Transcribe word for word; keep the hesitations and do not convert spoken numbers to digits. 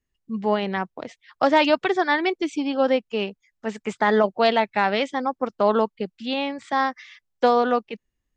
Buena, pues. O sea, yo personalmente sí digo de que, pues, que está loco de la cabeza, ¿no? Por todo lo que piensa, todo lo que